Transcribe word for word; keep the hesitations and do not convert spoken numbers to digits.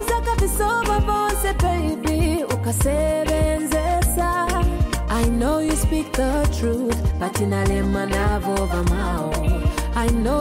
baby, ukasebenzesa. I know you speak the truth, but inalema navo vamao. I know